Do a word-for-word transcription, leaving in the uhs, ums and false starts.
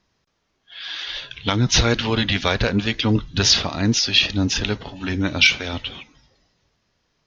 Lange Zeit wurde die Weiterentwicklung des Vereins durch finanzielle Probleme erschwert.